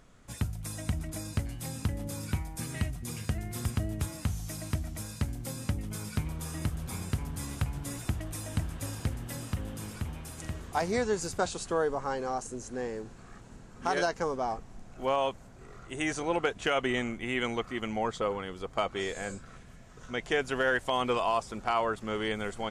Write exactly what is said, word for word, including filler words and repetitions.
I hear there's a special story behind Austin's name. How yeah. did that come about? Well, he's a little bit chubby, and he even looked even more so when he was a puppy. And my kids are very fond of the Austin Powers movie, and there's one